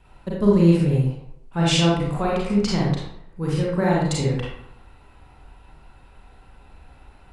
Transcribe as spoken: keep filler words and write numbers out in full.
But believe me, I shall be quite content with your gratitude.